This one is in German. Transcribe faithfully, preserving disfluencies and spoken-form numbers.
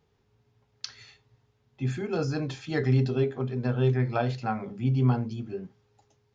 Die Fühler sind viergliedrig und in der Regel gleich lang, wie die Mandibeln.